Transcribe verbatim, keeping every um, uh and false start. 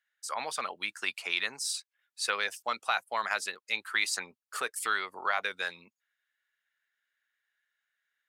it's almost on a weekly cadence. So if one platform has an increase in click through rather than